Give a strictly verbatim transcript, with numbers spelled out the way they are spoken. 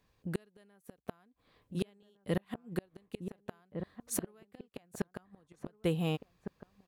گردنہ سرطان یعنی رحم گردن کے سرطان سروائیکل کینسر کا موجب ہوتے ہیں۔